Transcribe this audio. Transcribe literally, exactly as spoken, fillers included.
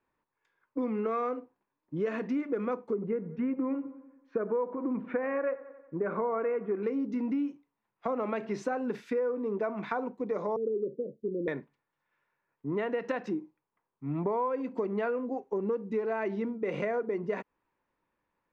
ɗum noon yahdiiɓe makko njeddii ɗum sabu ko ɗum feere nde hooreejo leydi ndi hono Macky Sall fewni ngam halkude hooreejo persone men. Ñande tati mbooyi ko ñalngu o noddira yimɓe heewɓe njaha